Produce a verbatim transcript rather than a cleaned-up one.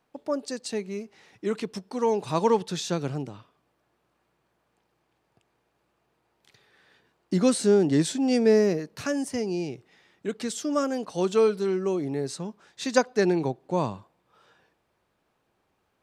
첫 번째 책이 이렇게 부끄러운 과거로부터 시작을 한다. 이것은 예수님의 탄생이 이렇게 수많은 거절들로 인해서 시작되는 것과